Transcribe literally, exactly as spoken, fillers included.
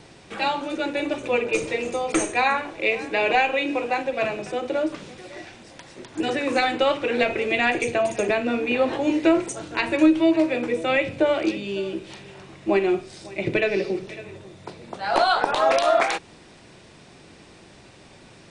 Estamos muy contentos porque estén todos acá, es la verdad re importante para nosotros. No sé si saben todos, pero es la primera vez que estamos tocando en vivo juntos. Hace muy poco que empezó esto y bueno, espero que les guste. ¡Bravo! ¡Bravo!